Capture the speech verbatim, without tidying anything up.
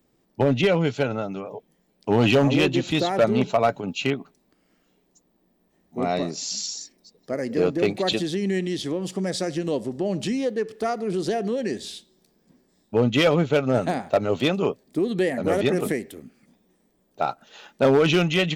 Bom dia, Rui Fernando. Hoje é um Alô, dia deputado. Difícil para mim falar contigo, mas... Peraí, deu, deu um cortezinho te... no início, vamos começar de novo. Bom dia, deputado José Nunes. Bom dia, Rui Fernando. Está ah, me ouvindo? Tudo bem, tá agora é perfeito. Tá. Então, hoje é um dia